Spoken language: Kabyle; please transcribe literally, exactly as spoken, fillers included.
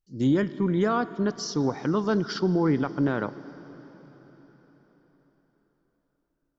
Di yal tulya akken ad tessewḥleḍ anekcum ur ilaqen ara.